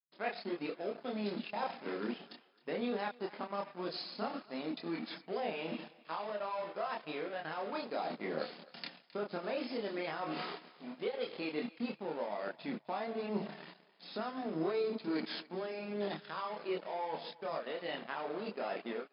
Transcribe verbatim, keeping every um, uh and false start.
especially the opening chapters, then you have to come up with something to explain how it all got here and how we got here. So it's amazing to me how dedicated people are to finding some way to explain how it all started and how we got here.